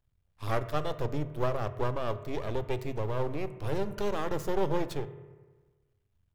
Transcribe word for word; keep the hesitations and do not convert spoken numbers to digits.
હાડકાના તબીબ દ્વારા આપવામાં આવતી એલોપેથી દવાઓની ભયંકર આડઅસરો હોય છે.